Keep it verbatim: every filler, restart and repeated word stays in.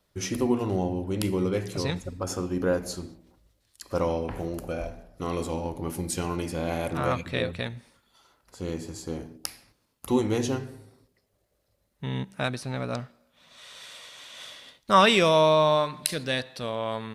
È uscito quello nuovo, quindi quello Ah vecchio sì? si è abbassato di prezzo. Però comunque non lo so come funzionano i Ah, ok, server. ok. Sì, sì, sì. Tu invece? Mm, eh, bisogna vedere. No, io ti ho detto,